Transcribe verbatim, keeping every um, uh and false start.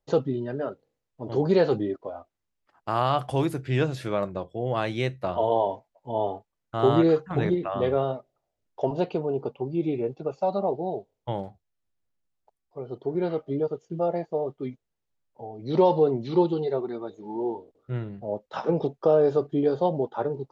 어디서 빌리냐면 어, 어. 독일에서 빌릴 거야. 아, 거기서 빌려서 출발한다고? 아, 이해했다. 어, 어. 아, 독일에, 그렇게 하면 독일, 되겠다. 내가 검색해 보니까 독일이 렌트가 싸더라고. 어. 그래서 독일에서 빌려서 출발해서 또, 어, 유럽은 유로존이라 그래가지고, 음. 어, 다른 국가에서 빌려서 뭐 다른 국가